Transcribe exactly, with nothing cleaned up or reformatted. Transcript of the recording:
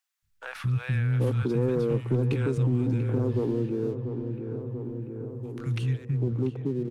Ouais, faudrait, euh, Ouais, faudrait faudrait, peut-être euh, mettre faudrait du gaz en peut-être mode, mettre du euh, gaz en mode, euh, en mode, euh, pour bloquer les. pour bloquer les